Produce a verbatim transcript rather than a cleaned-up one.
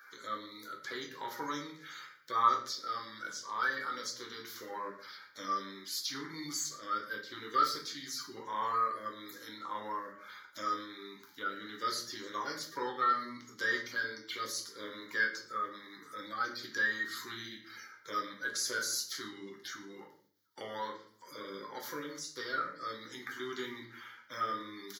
um, a paid offering, but um, as I understood it, for um, students uh, at universities who are um, in our um, yeah, University Alliance program, they can just um, get um, a ninety day free um, access to, to all uh, offerings there, um, including um,